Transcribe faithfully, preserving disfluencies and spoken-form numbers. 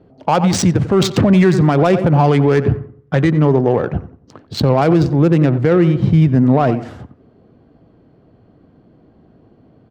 Obviously, the first twenty years of my life in Hollywood, I didn't know the Lord. So I was living a very heathen life.